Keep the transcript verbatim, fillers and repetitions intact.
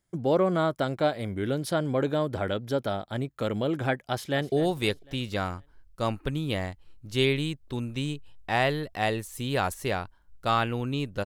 बरो ना तांकां ऍम्ब्युलन्सान मडगांव धाडप जाता आनी करमल घाट आसल्यान ओह् व्यक्ती जां कंपनी ऐ जेह्‌ड़ी तुं'दी एल एल सी आसेआ कनूनी दस्तावेज